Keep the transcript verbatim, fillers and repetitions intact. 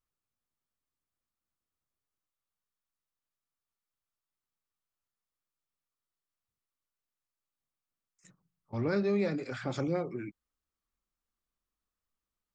والله ده يعني احنا خلينا